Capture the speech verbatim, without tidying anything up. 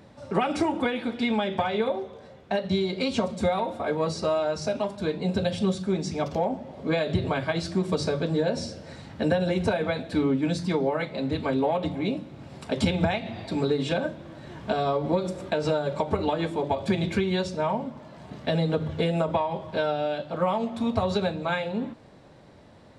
Run through very quickly my bio. At the age of twelve, I was uh, sent off to an international school in Singapore, where I did my high school for seven years. And then later I went to University of Warwick and did my law degree. I came back to Malaysia, uh, worked as a corporate lawyer for about twenty-three years now. And in, a, in about uh, around two thousand nine,